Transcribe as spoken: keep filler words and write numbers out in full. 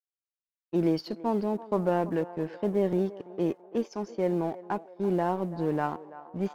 Il est cependant probable que Frédéric ait essentiellement appris l'art de la